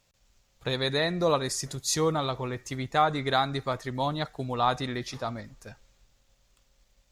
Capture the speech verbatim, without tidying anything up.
prevedendo la restituzione alla collettività di grandi patrimoni accumulati illecitamente.